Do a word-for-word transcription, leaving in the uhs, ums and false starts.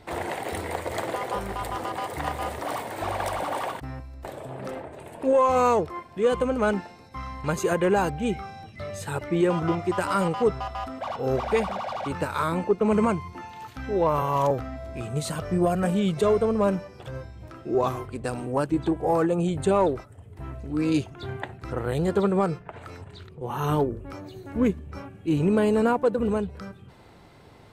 Wow, lihat teman-teman, masih ada lagi sapi yang belum kita angkut. Oke, kita angkut teman-teman. Wow, ini sapi warna hijau teman-teman. Wow, kita muat di truk oleng hijau. Wih, keren ya teman-teman. Wow, wih, ini mainan apa teman-teman?